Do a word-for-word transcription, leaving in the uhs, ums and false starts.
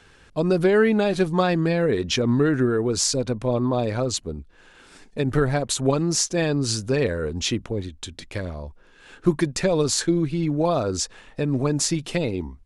On the very night of my marriage, a murderer was set upon my husband, and perhaps one stands there," and she pointed to Tikal, "who could tell us who he was and whence he came."